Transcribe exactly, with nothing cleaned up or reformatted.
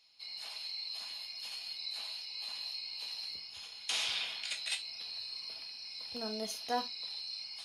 ¿Dónde está?